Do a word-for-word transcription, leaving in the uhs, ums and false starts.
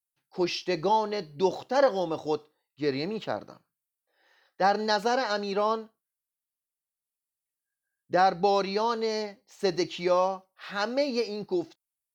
کشتگان دختر قوم خود گریه می کردم. در نظر امیران درباریان صدکیا همه این گفت